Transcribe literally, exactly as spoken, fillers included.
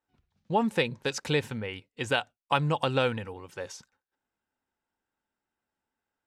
One thing that's clear for me is that I'm not alone in all of this.